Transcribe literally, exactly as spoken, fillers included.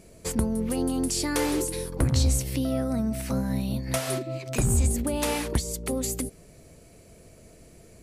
No ringing chimes, we're just feeling fine. This is where we're supposed to be.